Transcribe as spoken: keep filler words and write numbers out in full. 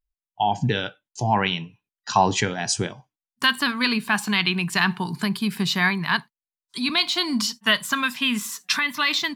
of the foreign culture as well. That's a really fascinating example. Thank you for sharing that. You mentioned that some of his translations